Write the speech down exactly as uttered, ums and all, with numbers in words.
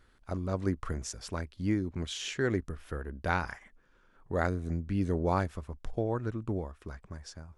A lovely princess like you must surely prefer to die rather than be the wife of a poor little dwarf like myself."